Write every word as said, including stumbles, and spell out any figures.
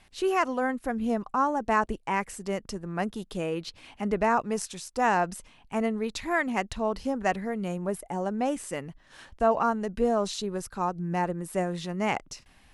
She had learned from him all about the accident to the monkey cage and about Mister Stubbs, and in return had told him that her name was Ella Mason, though on the bills she was called Mademoiselle Jeannette.